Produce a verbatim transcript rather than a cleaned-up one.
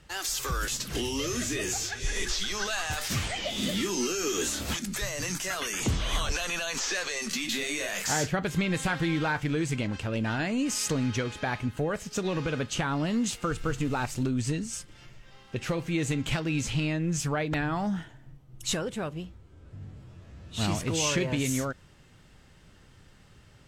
Laughs first, loses. It's You Laugh, You Lose with Ben and Kelly on ninety-nine point seven D J X. All right, Trumpets mean it's time for You Laugh, You Lose again with Kelly and I. Sling jokes back and forth. It's a little bit of a challenge. First person who laughs loses. The trophy is in Kelly's hands right now. Show the trophy. Well, She's it glorious. Should be in your...